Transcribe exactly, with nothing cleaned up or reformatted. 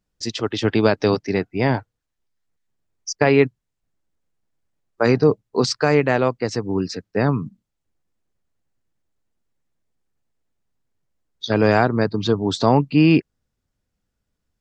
ऐसी छोटी छोटी बातें होती रहती हैं। उसका ये भाई तो उसका ये डायलॉग कैसे भूल सकते हैं हम। चलो यार मैं तुमसे पूछता हूँ कि